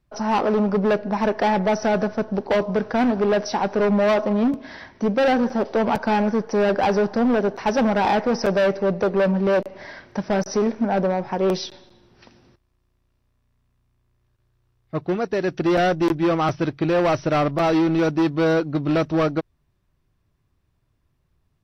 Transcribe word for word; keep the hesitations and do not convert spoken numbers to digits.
عقلي مقبلة بحر كهبة صادفت بقوت بركان وقلت شعترو مواطنين تبدأ تتحطهم أكانت تتواجع عزوتهم لتتحزم مراعاة وسدايت ودق لهم الليل. تفاصيل من آدم بحريش. حكومة إريتريا دي بيوم عصر كلي وعصر أربعة يونيو دي بقبلت وقبلت